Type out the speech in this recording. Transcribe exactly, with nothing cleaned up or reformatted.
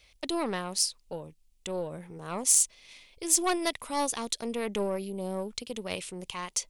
A dormouse, or dormouse, is one that crawls out under a door, you know, to get away from the cat.